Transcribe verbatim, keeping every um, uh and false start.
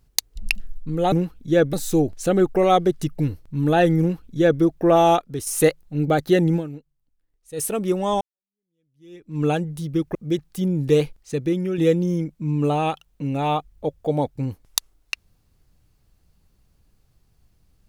Mlamu yebeso sama iklola betikum mla enyunu yebe klola besek ngbaki animonu sesran bienwa mla ndi betinde sebenyoliani mla nga okomakun